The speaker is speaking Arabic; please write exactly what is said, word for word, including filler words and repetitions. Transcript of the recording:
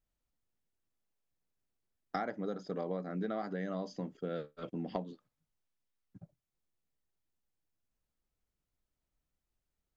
عارف مدارس الرهبات، عندنا واحدة هنا أصلا في في المحافظة.